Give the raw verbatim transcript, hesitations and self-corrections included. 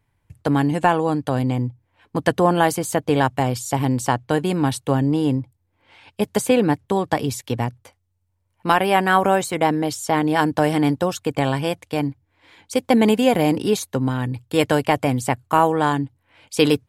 tavattoman hyväluontoinen, mutta tuonlaisissa tilapäissä hän saattoi vimmastua niin, että silmät tulta iskivät. Maria nauroi sydämessään ja antoi hänen tuskitella hetken, sitten meni viereen istumaan, kietoi kätensä kaulaan, silitti